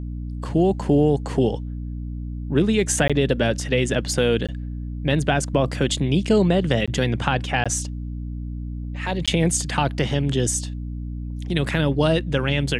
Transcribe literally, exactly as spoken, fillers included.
Cool, cool, cool. Really excited about today's episode. Men's basketball coach Niko Medved joined the podcast. Had a chance to talk to him just, you know, kind of what the Rams are